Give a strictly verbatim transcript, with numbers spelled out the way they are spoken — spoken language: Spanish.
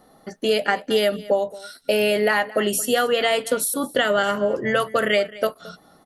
tie- a tiempo, eh, la policía hubiera hecho su trabajo, lo correcto,